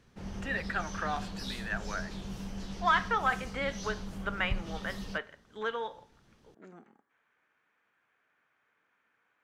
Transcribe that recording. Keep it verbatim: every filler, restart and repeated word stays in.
Didn't come across to me that way. Well, I feel like it did with the main woman, but little